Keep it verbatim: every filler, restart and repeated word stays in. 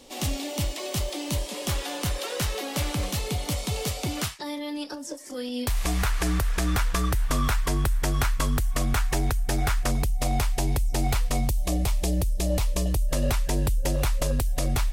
I don't need answer for you.